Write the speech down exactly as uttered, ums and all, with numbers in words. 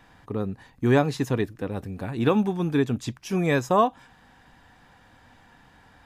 그런 요양시설이라든가 이런 부분들에 좀 집중해서